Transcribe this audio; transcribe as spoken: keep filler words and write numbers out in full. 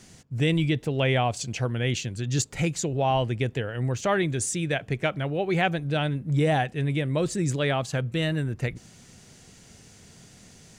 Then you get to layoffs and terminations. It just takes a while to get there. And we're starting to see that pick up. Now, what we haven't done yet, and again, most of these layoffs have been in the tech.